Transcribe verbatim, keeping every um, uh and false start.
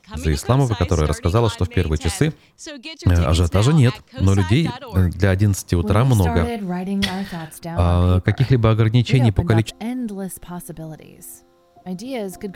за Исламова, которая рассказала, что в первые часы ажиотажа нет, но людей для одиннадцати утра много. А каких-либо ограничений по количеству